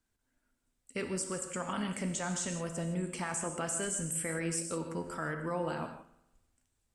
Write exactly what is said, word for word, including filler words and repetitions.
It was withdrawn in conjunction with a Newcastle Buses and Ferries Opal card rollout.